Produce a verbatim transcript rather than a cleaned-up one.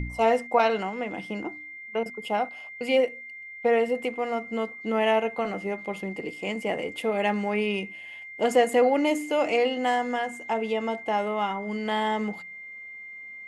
¿Sabes cuál, no? Me imagino. ¿Lo has escuchado? Pues sí, pero ese tipo no, no, no era reconocido por su inteligencia. De hecho, era muy... O sea, según esto, él nada más había matado a una mujer